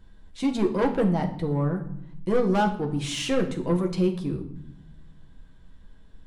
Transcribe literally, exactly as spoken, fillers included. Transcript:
Should you open that door, ill luck will be sure to overtake you.